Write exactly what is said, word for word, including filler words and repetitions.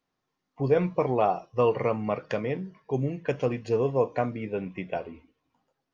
Podem parlar del reemmarcament com un catalitzador del canvi identitari.